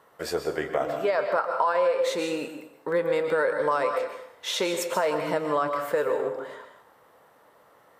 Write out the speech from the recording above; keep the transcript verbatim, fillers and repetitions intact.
This is the big bad. Yeah, but I actually remember it like she's playing him like a fiddle.